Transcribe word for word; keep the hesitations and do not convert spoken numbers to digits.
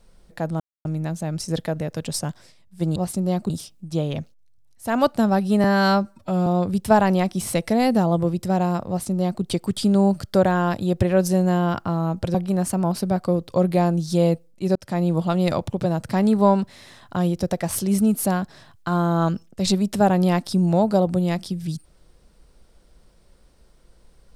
zrkadlami navzájom si zrkadlia to, čo sa v nich vlastne nejakú nich deje. Samotná vagína uh, vytvára nejaký sekret alebo vytvára vlastne nejakú tekutinu, ktorá je prirodzená a vagína sama o sebe ako orgán je, je to tkanivo, hlavne je obklopená tkanivom a je to taká sliznica a takže vytvára nejaký mok alebo nejaký výt.